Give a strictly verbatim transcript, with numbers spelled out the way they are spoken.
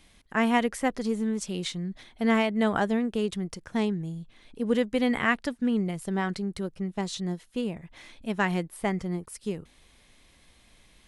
I had accepted his invitation, and I had no other engagement to claim me. It would have been an act of meanness amounting to a confession of fear if I had sent an excuse.